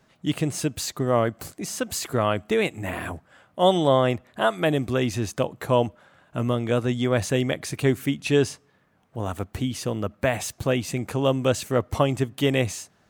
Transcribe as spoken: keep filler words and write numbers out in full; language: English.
You can subscribe. Please subscribe. Do it now. Online at men in blazers dot com. Among other U S A Mexico features, we'll have a piece on the best place in Columbus for a pint of Guinness.